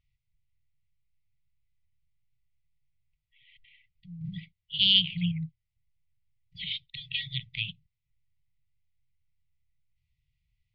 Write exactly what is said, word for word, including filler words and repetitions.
एक दिन कुछ तो क्या करते